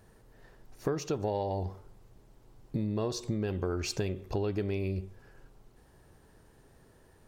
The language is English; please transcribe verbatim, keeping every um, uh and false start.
First of all, most members think polygamy